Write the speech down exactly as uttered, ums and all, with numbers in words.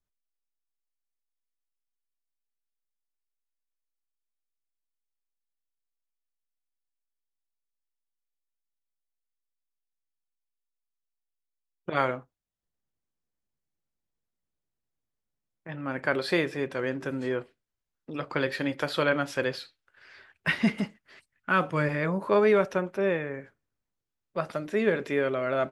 Claro, enmarcarlo. Sí, sí, te había entendido. Los coleccionistas suelen hacer eso. Ah, pues es un hobby bastante, bastante divertido, la verdad.